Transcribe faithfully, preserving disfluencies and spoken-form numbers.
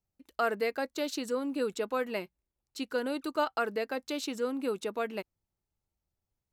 अर्दे कच्चें शिजोवन घेवचें पडलें, चिकनूय तुका अर्दे कच्चें शिजोवन घेवचें पडलें.